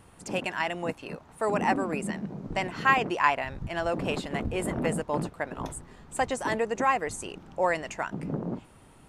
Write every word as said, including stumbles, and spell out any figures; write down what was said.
take an item with you, for whatever reason, then hide the item in a location that isn't visible to criminals, such as under the driver's seat or in the trunk.